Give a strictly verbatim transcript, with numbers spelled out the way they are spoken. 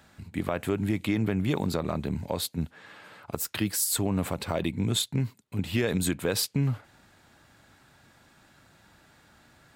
Wie weit würden wir gehen, wenn wir unser Land im Osten als Kriegszone verteidigen müssten und hier im Südwesten